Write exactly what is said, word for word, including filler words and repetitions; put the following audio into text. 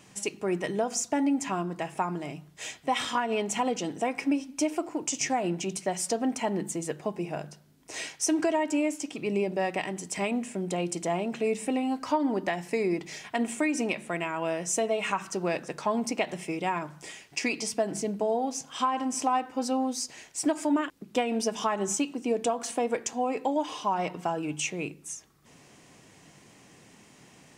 breed that loves spending time with their family. They're highly intelligent, though can be difficult to train due to their stubborn tendencies at puppyhood. Some good ideas to keep your Leonberger entertained from day to day include filling a Kong with their food and freezing it for an hour so they have to work the Kong to get the food out. Treat dispensing balls, hide and slide puzzles, snuffle mat, games of hide and seek with your dog's favourite toy or high valued treats.